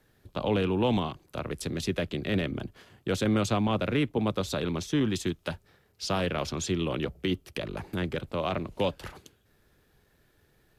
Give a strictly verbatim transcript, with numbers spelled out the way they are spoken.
Mutta oleilulomaa tarvitsemme sitäkin enemmän. Jos emme osaa maata riippumatossa ilman syyllisyyttä, sairaus on silloin jo pitkällä. Näin kertoo Arno Kotro.